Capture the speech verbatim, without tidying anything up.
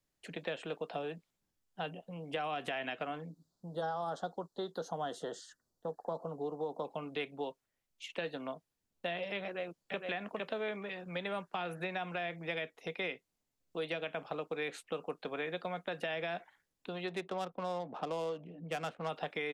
ছুটিতে আসলে কোথাও যাওয়া যায় না, কারণ যাওয়া আসা করতেই তো সময় শেষ। তো কখন ঘুরবো কখন দেখবো সেটার জন্য প্ল্যান করতে হবে। মিনিমাম পাঁচ দিন আমরা এক জায়গায় থেকে ওই জায়গাটা ভালো করে এক্সপ্লোর করতে পারি, এরকম একটা জায়গা। তুমি যদি তোমার কোনো ভালো জানাশোনা থাকে